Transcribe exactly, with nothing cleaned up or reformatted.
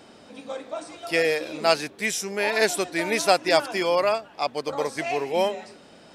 και να ζητήσουμε έστω την ίστατη αυτή ώρα από τον Πρωθυπουργό